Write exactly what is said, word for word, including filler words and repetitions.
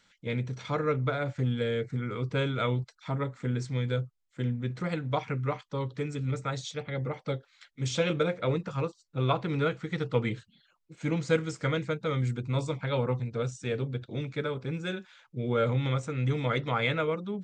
يعني تتحرك بقى في ال في الاوتيل، او تتحرك في اللي اسمه ايه ده، في ال... بتروح البحر براحتك، تنزل مثلا عايز تشتري حاجه براحتك، مش شاغل بالك، او انت خلاص طلعت من دماغك فكره الطبيخ. في روم سيرفيس كمان، فانت مش بتنظم حاجه وراك، انت بس يا دوب بتقوم كده وتنزل، وهم مثلا ليهم مواعيد معينه برضو،